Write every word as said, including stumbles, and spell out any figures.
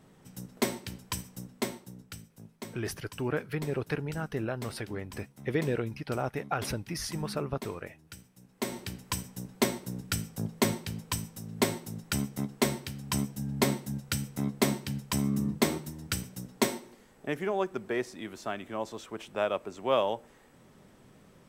Le strutture vennero terminate l'anno seguente e vennero intitolate al Santissimo Salvatore. And if you don't like the base that you've assigned, you can also switch that up as well.